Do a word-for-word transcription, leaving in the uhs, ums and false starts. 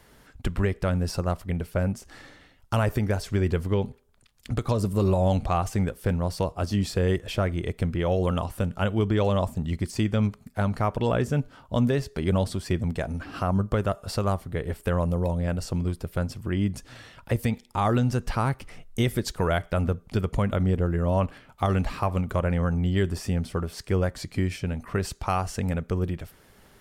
to break down this South African defence. And I think that's really difficult because of the long passing that Finn Russell, as you say, Shaggy, it can be all or nothing, and it will be all or nothing. You could see them um, capitalising on this, but you can also see them getting hammered by that South Africa if they're on the wrong end of some of those defensive reads. I think Ireland's attack, if it's correct, and the, to the point I made earlier on, Ireland haven't got anywhere near the same sort of skill execution and crisp passing and ability to